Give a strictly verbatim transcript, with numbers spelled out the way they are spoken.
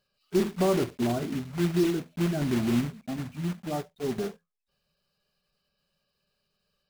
This butterfly is usually seen on the wing from June to October.